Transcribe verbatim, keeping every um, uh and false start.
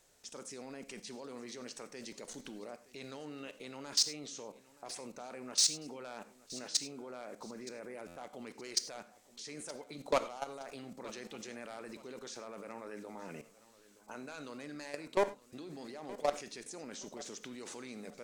che ci vuole una visione strategica futura e non, e non ha senso affrontare una singola, una singola come dire, realtà come questa senza inquadrarla in un progetto generale di quello che sarà la Verona del domani. Andando nel merito, noi muoviamo qualche eccezione su questo studio Folin.